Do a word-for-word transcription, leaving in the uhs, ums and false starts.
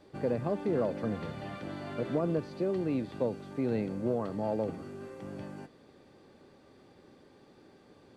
Get a healthier alternative, but one that still leaves folks feeling warm all over.